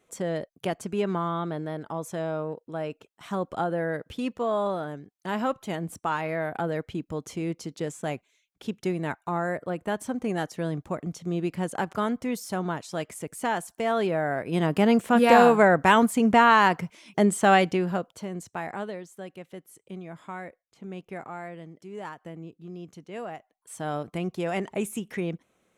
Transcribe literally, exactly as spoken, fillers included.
to get to be a mom and then also like help other people. And I hope to inspire other people too, to just like keep doing their art. Like that's something that's really important to me because I've gone through so much like success, failure, you know, getting fucked yeah. over, bouncing back. And so I do hope to inspire others. Like if it's in your heart to make your art and do that, then you, you need to do it. So thank you. And Icy Cream,